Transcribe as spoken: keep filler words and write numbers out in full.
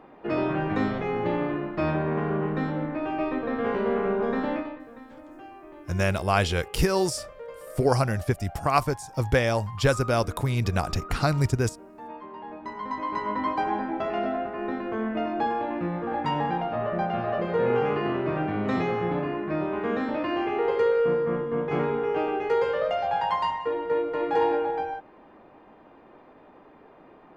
And then Elijah kills four hundred fifty prophets of Baal. Jezebel, the queen, did not take kindly to this.